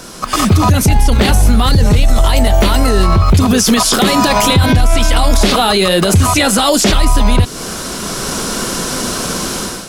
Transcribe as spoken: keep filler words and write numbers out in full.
Du kannst jetzt zum ersten Mal im Leben eine angeln. Du willst mir schreiend erklären, dass ich auch schreie. Das ist ja sau scheiße wieder.